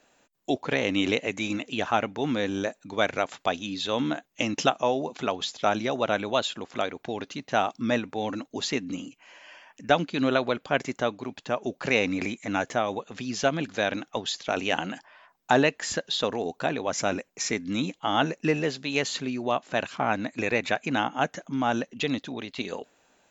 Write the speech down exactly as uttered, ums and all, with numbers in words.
Ukreni li qegħdin jaħarbu mill-gwerra f'pajjiżhom intlaqgħu fl-Awstralja wara li waslu fl-ajruporti ta' Melbourne u Sydney. Dawn kienu l-ewwel parti ta' grupp ta' Ukreni li ingħataw viża mill-Gvern Awstraljan. Alex Soroka li wasal Sydney qal lill-S B S li huwa ferħan li reġa' ingħaqad mal-ġenituri tiegħu.